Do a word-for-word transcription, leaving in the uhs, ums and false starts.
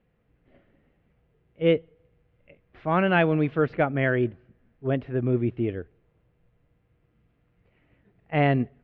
It, Fawn and I, when we first got married, went to the movie theater. And